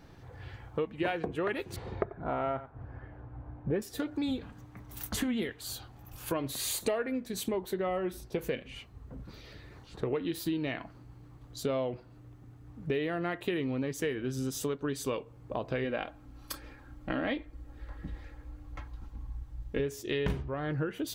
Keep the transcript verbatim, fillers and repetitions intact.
Hope you guys enjoyed it. Uh, this took me two years from starting to smoke cigars to finish to what you see now. So they are not kidding when they say that this is a slippery slope. I'll tell you that. All right. This is Brian Hirschis.